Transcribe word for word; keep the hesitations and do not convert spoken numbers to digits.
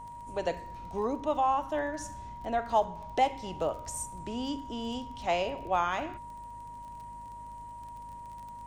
with a group of authors, and they're called Beky Books, B E K Y.